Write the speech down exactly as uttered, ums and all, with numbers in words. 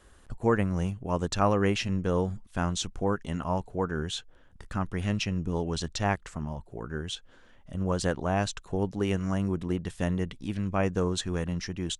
Accordingly, while the Toleration Bill found support in all quarters, the Comprehension Bill was attacked from all quarters, and was at last coldly and languidly defended even by those who had introduced